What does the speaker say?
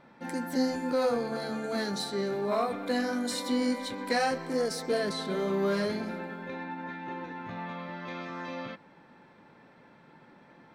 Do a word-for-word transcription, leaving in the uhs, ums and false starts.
Good thing going when she walked down the street. You got this special way.